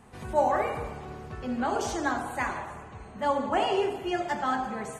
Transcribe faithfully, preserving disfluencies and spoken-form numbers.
Fourth, emotional self. The way you feel about yourself.